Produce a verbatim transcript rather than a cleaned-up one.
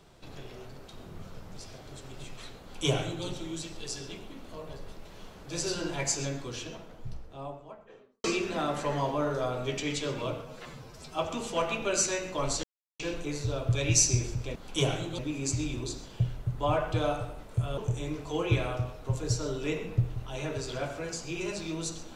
Yeah. Are you going to use it as a liquid or as a... This is an excellent question. Uh, what we've seen uh, from our uh, literature work, up to forty percent concentration is uh, very safe. Can, yeah, it can be easily used. But uh, uh, in Korea, Professor Lin, I have his reference, he has used